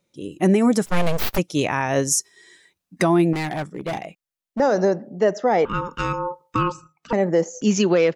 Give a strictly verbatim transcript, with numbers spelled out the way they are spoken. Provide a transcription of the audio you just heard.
And they were defining sticky as going there every day. No, the, that's right. There's kind of this easy way of